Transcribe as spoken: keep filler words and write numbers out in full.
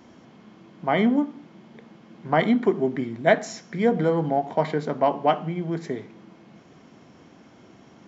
my would my input would be let's be a little more cautious about what we will say.